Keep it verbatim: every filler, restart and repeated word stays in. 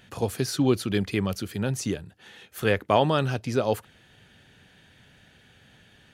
Professur zu dem Thema zu finanzieren. Freek Baumann hat diese Aufgabe